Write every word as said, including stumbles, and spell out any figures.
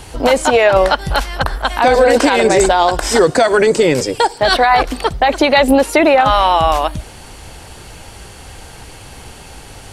Miss you. I was really proud of myself. You were covered in Kenzie. That's right. Back to you guys in the studio. Oh.